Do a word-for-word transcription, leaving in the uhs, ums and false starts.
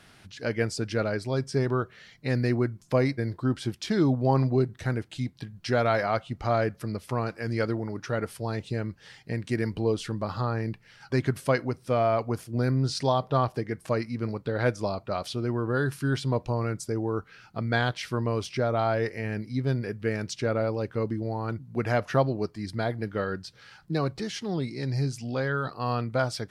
against the Jedi's lightsaber, and they would fight in groups of two. One would kind of keep the Jedi occupied from the front, and the other one would try to flank him and get him blows from behind. They could fight with uh, with limbs lopped off. They could fight even with their heads lopped off. So they were very fearsome opponents. They were a match for most Jedi, and even advanced Jedi like Obi-Wan would have trouble with these Magna Guards. Now, additionally, in his lair on Vassek